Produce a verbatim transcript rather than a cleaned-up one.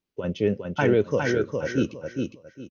冠军艾瑞克史和弟弟。